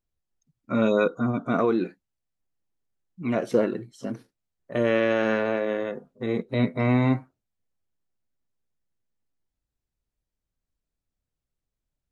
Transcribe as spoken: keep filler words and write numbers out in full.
آه آه آه، أقول لك. لا، سهلة دي، استنى. آه آه آه آه.